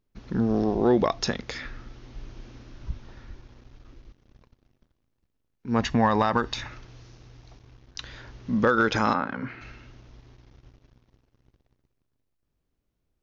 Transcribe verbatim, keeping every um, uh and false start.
Robot tank. Much more elaborate. Burger time.